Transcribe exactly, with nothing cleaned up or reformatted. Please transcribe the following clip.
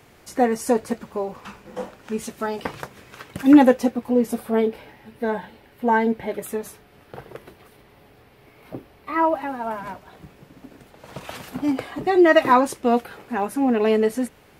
So that is so typical Lisa Frank. Another typical Lisa Frank, the Flying Pegasus. Ow, ow, ow, ow. And then I got another Alice book, Alice in Wonderland. This is